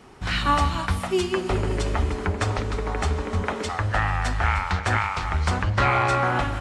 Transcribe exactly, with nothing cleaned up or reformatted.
How I feel.